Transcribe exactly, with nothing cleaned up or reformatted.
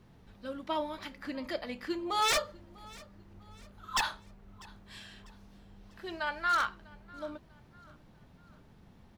แล้วรู้เปล่าว่าคืนนั้นเกิดอะไรขึ้นมึงคืนนั้นน่ะเรา